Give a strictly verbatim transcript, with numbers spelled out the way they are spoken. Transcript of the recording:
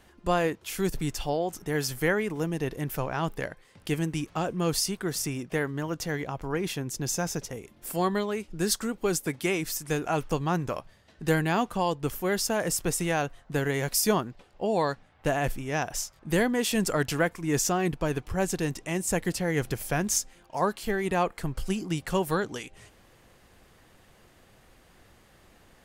But truth be told, there's very limited info out there, given the utmost secrecy their military operations necessitate. Formerly, this group was the Geifs del Alto Mando. They're now called the Fuerza Especial de Reacción, or the F E S. Their missions are directly assigned by the President and Secretary of Defense, are carried out completely covertly,